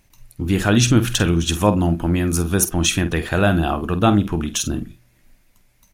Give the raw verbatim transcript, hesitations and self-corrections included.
"Wjechaliśmy w czeluść wodną pomiędzy wyspą Świętej Heleny a ogrodami publicznymi."